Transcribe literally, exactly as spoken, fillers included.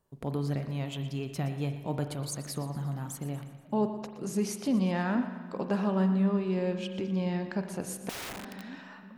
podozrenie, že dieťa je obeťou sexuálneho násilia? Od zistenia k odhaleniu je vždy nejaká cesta.